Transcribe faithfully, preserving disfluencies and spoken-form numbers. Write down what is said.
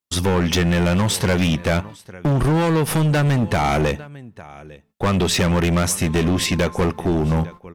svolge nella nostra vita un ruolo fondamentale. Quando siamo rimasti delusi da qualcuno,